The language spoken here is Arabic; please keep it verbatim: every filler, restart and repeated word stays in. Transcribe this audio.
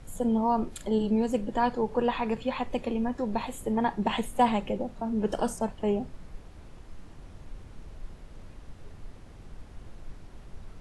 بحس ان هو الميوزك بتاعته وكل حاجة فيه حتى كلماته بحس ان انا بحسها كده، فاهم؟ بتأثر فيا.